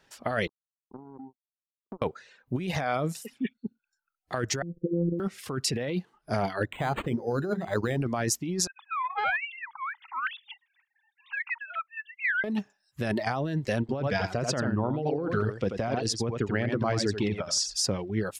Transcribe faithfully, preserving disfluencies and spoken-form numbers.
All right. So we have our draft for today, uh, our casting order. I randomized these. Then Alan, then Bloodbath. That's, That's our, our normal order, order, but that, that is what the randomizer gave us. us. So we are